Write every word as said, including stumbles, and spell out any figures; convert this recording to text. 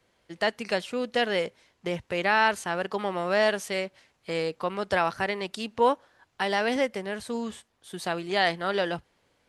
el tactical shooter de, de esperar, saber cómo moverse, eh, cómo trabajar en equipo, a la vez de tener sus, sus habilidades, ¿no? Lo- Los,